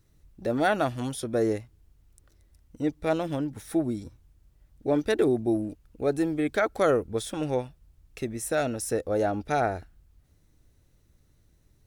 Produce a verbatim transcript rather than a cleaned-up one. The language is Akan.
Dɛm na hom so bɛyɛ. Nnipa no hɔn bo fuwii. Wɔmpɛ dɛ wobowu. Wɔdze mbirika kɔr bosom hɔ kebisaa no sɛ ɔyɛ ampa a.